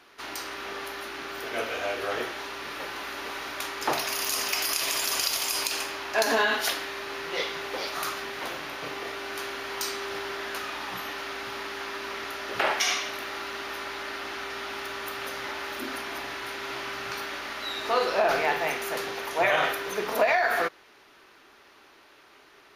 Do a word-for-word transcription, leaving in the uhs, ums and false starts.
Got the head right. Uh-huh. Close. Oh yeah, thanks. The glare. Yeah. The glare.